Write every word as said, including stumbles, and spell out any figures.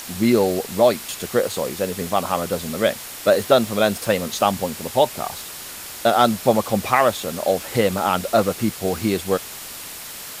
real right to criticise anything Van Hammer does in the ring, but it's done from an entertainment standpoint for the podcast, and from a comparison of him and other people he has worked